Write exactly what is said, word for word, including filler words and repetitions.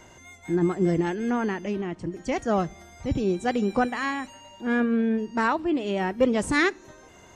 là mọi người là no là đây là chuẩn bị chết rồi. Thế thì gia đình con đã um, báo với lại bên nhà xác